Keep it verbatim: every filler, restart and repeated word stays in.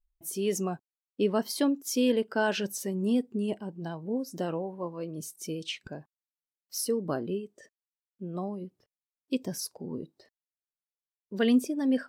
ревматизма, и во всем теле, кажется, нет ни одного здорового местечка. Все болит, ноет и тоскует. Валентина Михайловна